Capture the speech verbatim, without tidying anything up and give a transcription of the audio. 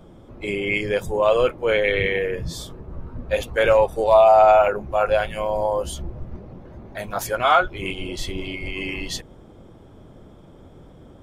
Y de jugador, pues espero jugar un par de años en Nacional y si